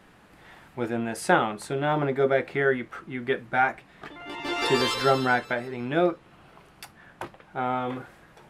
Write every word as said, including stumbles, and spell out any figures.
within this sound. So now I'm going to go back here. You, you get back to this drum rack by hitting note. Um,